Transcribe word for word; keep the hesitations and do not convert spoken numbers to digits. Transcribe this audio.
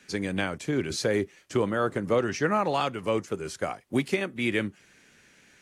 it now, too, to say to American voters, you're not allowed to vote for this guy. We can't beat him.